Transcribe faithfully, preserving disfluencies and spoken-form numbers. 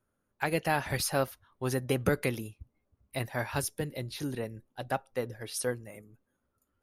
Agatha herself was a de Berkeley, and her husband and children adopted her surname.